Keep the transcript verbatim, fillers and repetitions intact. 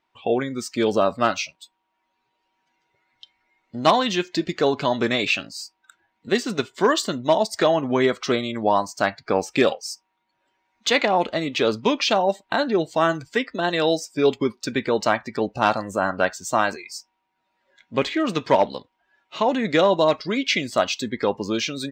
holding the skills I've mentioned. Knowledge of typical combinations. This is the first and most common way of training one's technical skills. Check out any chess bookshelf and you'll find thick manuals filled with typical tactical patterns and exercises. But here's the problem. How do you go about reaching such typical positions in